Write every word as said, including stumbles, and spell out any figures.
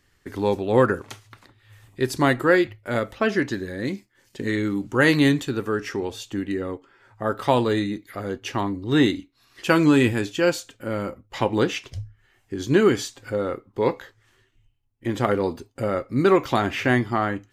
the global order. It's my great uh, pleasure today to bring into the virtual studio our colleague uh, Chung Lee. Chung Lee has just uh, published his newest uh, book entitled uh, Middle Class Shanghai,